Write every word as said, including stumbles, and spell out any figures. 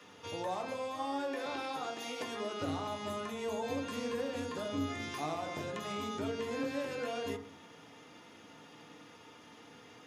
વાલોયાની વધામણી ઓછી રે ધન આજની ઘડી રે રડી